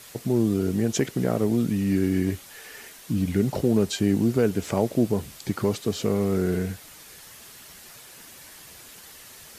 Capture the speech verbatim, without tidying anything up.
op mod mere end seks milliarder ud i, øh, i lønkroner til udvalgte faggrupper. Det koster så øh,